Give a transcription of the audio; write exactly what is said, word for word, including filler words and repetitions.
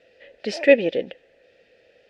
distributed.